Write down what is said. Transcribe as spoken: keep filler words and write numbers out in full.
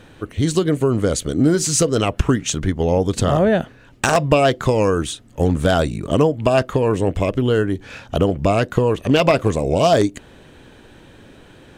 He's looking for investment. And this is something I preach to people all the time. Oh, yeah. I buy cars on value. I don't buy cars on popularity. I don't buy cars. I mean, I buy cars I like.